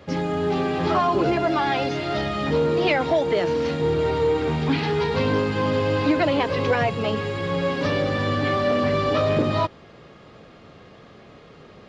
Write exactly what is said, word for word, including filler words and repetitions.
Oh, never mind. Here, hold this. You're going to have to drive me.